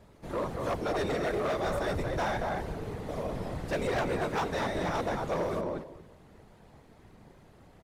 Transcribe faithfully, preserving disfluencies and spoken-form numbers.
तो जो अपना दिल्ली में वैसा ही दिखता है। तो चलिए अभी दिखाते हैं यहाँ तक। तो